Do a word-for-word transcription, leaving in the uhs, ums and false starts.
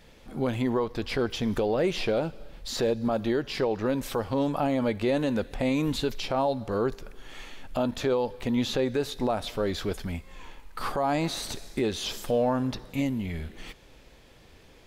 when he wrote the church in Galatia, said, "My dear children, for whom I am again in the pains of childbirth, until," can you say this last phrase with me? "Christ is formed in you."